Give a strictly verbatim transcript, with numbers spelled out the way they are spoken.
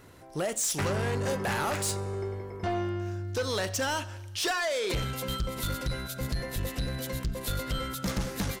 Let's learn about the letter J.